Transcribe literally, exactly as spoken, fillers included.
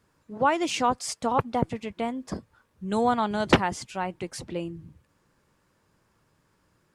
Why the shot stopped after the tenth, no one on Earth has tried to explain.